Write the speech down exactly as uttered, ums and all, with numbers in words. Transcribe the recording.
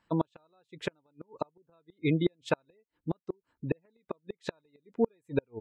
ತಮ್ಮ ಶಾಲಾ ಶಿಕ್ಷಣವನ್ನು ಅಬುಧಾಬಿ ಇಂಡಿಯನ್ ಶಾಲೆ ಮತ್ತು ದೆಹಲಿ ಪಬ್ಲಿಕ್ ಶಾಲೆಯಲ್ಲಿ ಪೂರೈಸಿದರು.